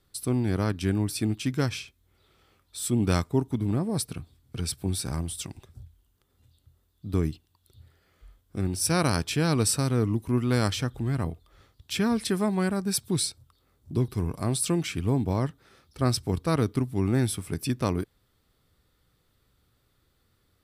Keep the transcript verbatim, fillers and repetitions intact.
Boston era genul sinucigaș. Sunt de acord cu dumneavoastră, răspunse Armstrong. doi. În seara aceea lăsară lucrurile așa cum erau. Ce altceva mai era de spus? Doctorul Armstrong și Lombard transportară trupul neînsuflețit al lui